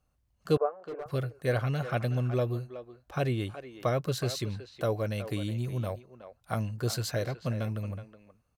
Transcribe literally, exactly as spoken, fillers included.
गोबां खेलफोर देरहानो हादोंमोनब्लाबो फारियै बा बोसोरसिम दावगानाय गैयैनि उनाव आं गोसो सायराब मोनदांदोंमोन।